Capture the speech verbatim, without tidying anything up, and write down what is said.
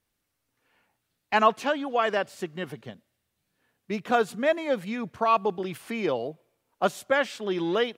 And I'll tell you why that's significant. Because many of you probably feel, especially late